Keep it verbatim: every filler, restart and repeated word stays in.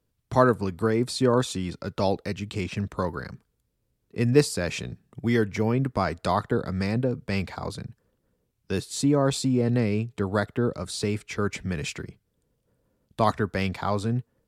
part of LaGrave C R C's Adult Education Program. In this session, we are joined by Doctor Amanda Bankhausen, the C R C N A Director of Safe Church Ministry. Doctor Bankhausen